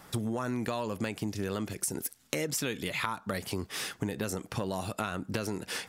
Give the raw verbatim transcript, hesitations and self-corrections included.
one goal of making to the Olympics, and it's absolutely heartbreaking when it doesn't pull off, um, doesn't